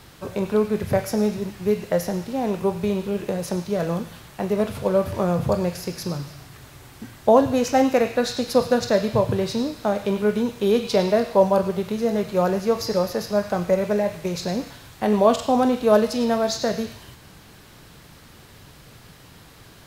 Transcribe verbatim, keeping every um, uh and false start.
include rifaximin with, with S M T, and group B include S M T alone, and they were followed uh, for next six months. All baseline characteristics of the study population, uh, including age, gender, comorbidities, and etiology of cirrhosis, were comparable at baseline. And most common etiology in our study